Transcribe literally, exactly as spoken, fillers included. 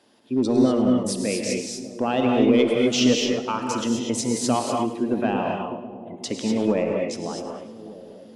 He was alone in space, gliding away from the ship with oxygen hissing softly through the valve and ticking away his life.